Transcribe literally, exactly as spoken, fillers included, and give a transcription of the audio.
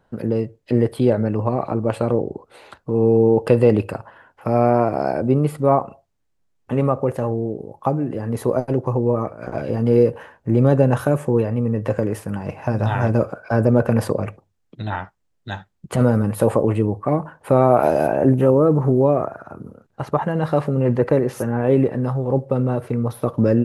ال- التي يعملها البشر و- وكذلك. فبالنسبة لما قلته قبل، يعني سؤالك هو آه، يعني لماذا نخاف يعني من الذكاء الاصطناعي؟ هذا نعم. هذا هذا ما كان سؤالك. نعم. نعم. تماما، سوف أجيبك. فالجواب هو أصبحنا نخاف من الذكاء الاصطناعي لأنه ربما في المستقبل